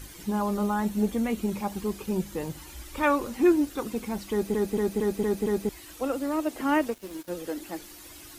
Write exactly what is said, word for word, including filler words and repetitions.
now on the line from the Jamaican capital, Kingston. Carol, who is Doctor Castro? Well, it was a rather tired-looking President Castro.